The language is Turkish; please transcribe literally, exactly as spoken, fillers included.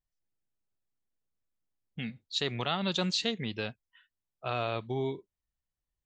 Hı. Şey Murat Hoca'nın şey miydi? Aa, bu